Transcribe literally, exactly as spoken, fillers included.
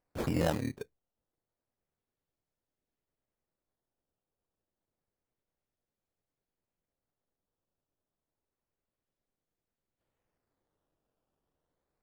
gigante.